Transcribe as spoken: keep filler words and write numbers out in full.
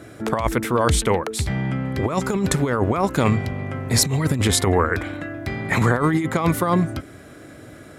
Profit for our stores. Welcome to where welcome is more than just a word. And wherever you come from,